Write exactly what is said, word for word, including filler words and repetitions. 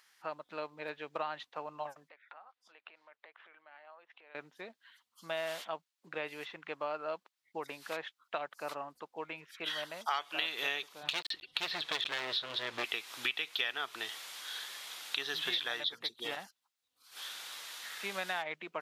था, मतलब मेरा जो ब्रांच था वो नॉन टेक था, लेकिन मैं टेक फील्ड में आया हूँ इसके कारण से मैं अब ग्रेजुएशन के बाद अब कोडिंग का स्टार्ट कर रहा हूँ। तो कोडिंग स्किल मैंने आपने किस किस स्पेशलाइजेशन से बीटेक बीटेक किया है ना आपने? किस स्पेशलाइजेशन से किया है? जी मैंने आईआईटी